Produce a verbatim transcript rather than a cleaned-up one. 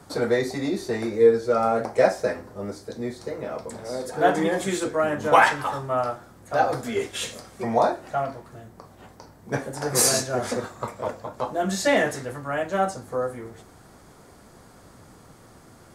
Of A C D C is uh, guessing on the st new Sting album. Uh, it's Not to be confused with Brian Johnson wow. from uh, that would be a from what? Comic Book Man. That's a different Brian Johnson. No, I'm just saying it's a different Brian Johnson for our viewers.